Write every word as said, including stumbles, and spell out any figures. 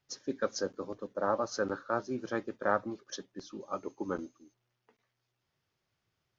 Specifikace tohoto práva se nachází v řadě právních předpisů a dokumentů.